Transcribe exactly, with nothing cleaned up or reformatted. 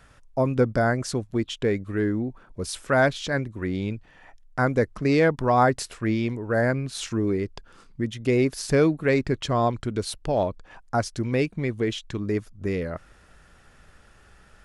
on the banks of which they grew, was fresh and green, and a clear bright stream ran through it, which gave so great a charm to the spot as to make me wish to live there.